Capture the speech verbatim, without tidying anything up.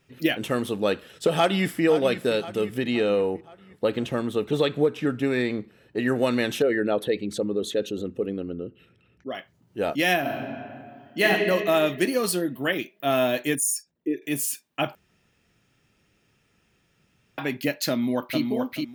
Yeah. In terms of like, so how do you feel do like you the, feel, the video, feel, like in terms of, because like what you're doing at your one man show, you're now taking some of those sketches and putting them into. Right. Yeah. Yeah. Yeah. No, uh, videos are great. Uh, it's, it, it's, I get to more people, more people.